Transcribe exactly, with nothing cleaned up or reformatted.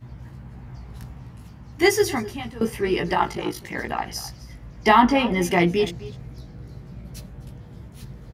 This is from Canto three of Dante's Paradise. Dante and his guide Beatrice